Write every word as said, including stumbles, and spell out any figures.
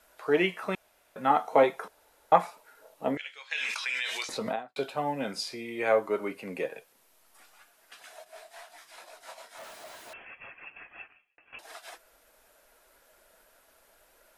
pretty clean, but not quite clean enough. I'm going to go ahead and clean it with some acetone and see how good we can get it.